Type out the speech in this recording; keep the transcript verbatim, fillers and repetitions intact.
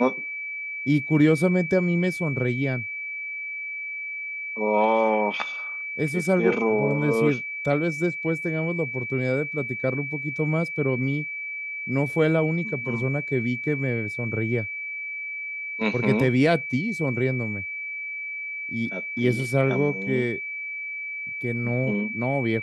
No. y curiosamente a mí me sonreían. Oh, Eso qué es algo, por terror. decir, tal vez después tengamos la oportunidad de platicarlo un poquito más, pero a mí no fue la única Ujú, persona que vi que me sonreía, porque te ujú. vi a ti sonriéndome y, A y eso ti, es a algo mí. que, que no, Ujú. no, viejo.